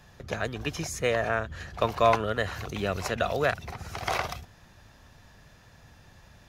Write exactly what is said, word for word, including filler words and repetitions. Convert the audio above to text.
chở những cái chiếc xe con con nữa nè. Bây giờ mình sẽ đổ ra.